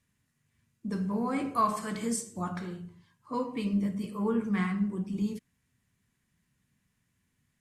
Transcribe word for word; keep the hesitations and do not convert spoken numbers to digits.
The boy offered his bottle, hoping that the old man would leave